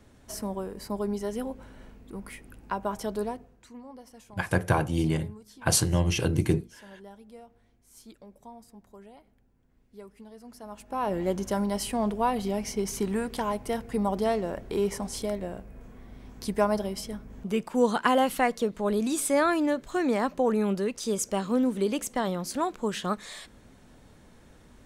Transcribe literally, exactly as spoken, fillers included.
sont, re, sont remises à zéro. Donc à partir de là, tout le monde a sa chance. محتاج تعديل يعني، حاسس ان هو مش قد كده. Si on croit en son projet, il n'y a aucune raison que ça marche pas. La détermination en droit, je dirais que c'est le caractère primordial et essentiel qui permet de réussir. Des cours à la fac pour les lycéens, une première pour Lyon deux qui espère renouveler l'expérience l'an prochain.